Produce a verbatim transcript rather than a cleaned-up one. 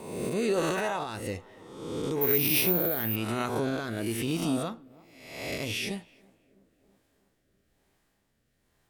voi dove eravate? Dopo venticinque anni di una condanna definitiva, esce